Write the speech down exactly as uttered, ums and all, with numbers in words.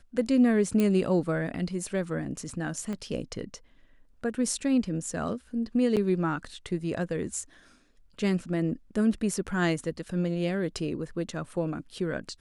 The dinner is nearly over, and his reverence is now satiated, but restrained himself and merely remarked to the others, "Gentlemen, don't be surprised at the familiarity with which our former curate